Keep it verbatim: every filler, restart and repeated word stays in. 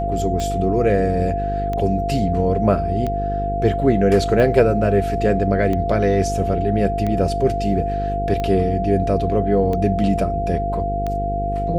accuso questo dolore continuo ormai, per cui non riesco neanche ad andare effettivamente magari in palestra, fare le mie attività sportive, perché è diventato proprio debilitante, ecco.